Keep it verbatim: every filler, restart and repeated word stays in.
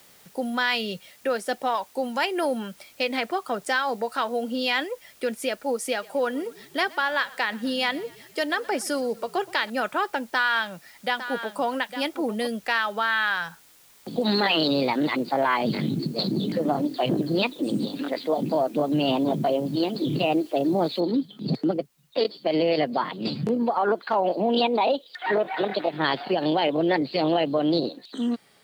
กลุ่มใหม่โดยเฉพาะกลุ่มวัยหนุ่มเห็นให้พวกเขาเจ้าบ่เข้าโรงเรียนจนเสียผู้เสียคนและปาละการเรียนจนนำไปสู่ปรากฏการณ์ย่อท้อต่างๆดังผู้ปกครองนักเรียนผู้หนึ่งกล่าวว่ากลุ่มใหม่นี่แหละมันอันตรายนะคือว่ามันไปโรงเรียนนี่มันก็ตัวพ่อตัวแม่เนี่ยไปโรงเรียนอีแทนไปมั่วสุมมันก็ติดไปเลยละบาดนี่มันบ่เอารถเข้าโรงเรียนได้รถมันจะไปหาเสียงไว้บนนั้นเสียงไว้บนนี้